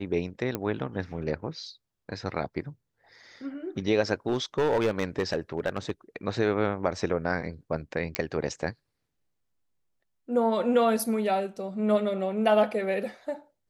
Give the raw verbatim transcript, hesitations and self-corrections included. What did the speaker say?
y veinte el vuelo, no es muy lejos, eso es rápido. Ujú. Y llegas a Cusco, obviamente es altura, no sé, no sé Barcelona en cuánto, en qué altura está. No, no es muy alto. No, no, no, nada que ver.